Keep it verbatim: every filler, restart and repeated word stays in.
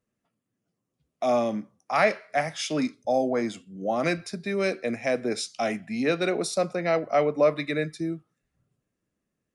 Um, I actually always wanted to do it and had this idea that it was something I I would love to get into.